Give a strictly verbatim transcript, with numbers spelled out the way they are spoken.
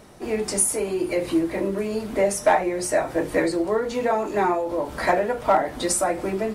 You to see if you can read this by yourself. If there's a word you don't know, we'll cut it apart, just like we've been